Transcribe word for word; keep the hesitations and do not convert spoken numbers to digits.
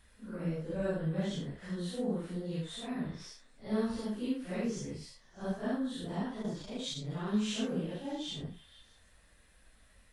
Grave the Roman regiment comes forward from the Euphrates, and after a few phrases, affirms without hesitation that I am surely a Frenchman.